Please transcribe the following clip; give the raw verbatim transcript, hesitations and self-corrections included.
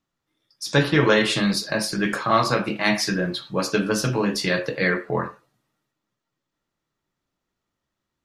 Speculations as to the cause of the accident was the visibility at the airport.